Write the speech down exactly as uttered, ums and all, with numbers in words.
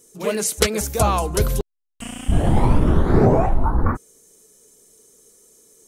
When the spring is fall, Rick